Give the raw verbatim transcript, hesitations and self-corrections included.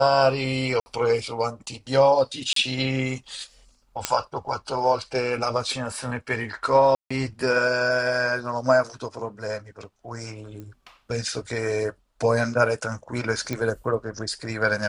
Ho preso antibiotici, ho fatto quattro volte la vaccinazione per il Covid, eh, non ho mai avuto problemi, per cui penso che puoi andare tranquillo e scrivere quello che vuoi scrivere